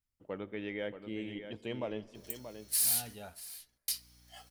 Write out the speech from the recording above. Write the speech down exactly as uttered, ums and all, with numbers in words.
Recuerdo que llegué aquí, yo estoy en Valencia, estoy en Valencia. Ah, ya.